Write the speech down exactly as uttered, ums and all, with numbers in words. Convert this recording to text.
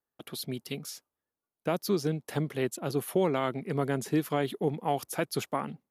Status-Meetings. Dazu sind Templates, also Vorlagen, immer ganz hilfreich, um auch Zeit zu sparen.